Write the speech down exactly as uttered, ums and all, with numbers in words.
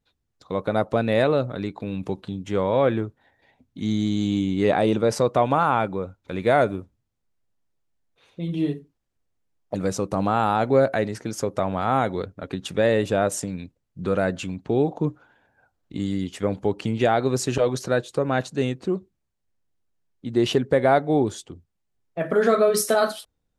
Coloca na panela ali com um pouquinho de óleo e aí ele vai soltar uma água, tá ligado? Entendi. Ele vai soltar uma água, aí nisso que ele soltar uma água, na hora que ele tiver já assim douradinho um pouco e tiver um pouquinho de água, você joga o extrato de tomate dentro e deixa ele pegar a gosto. É pra eu jogar o extrato.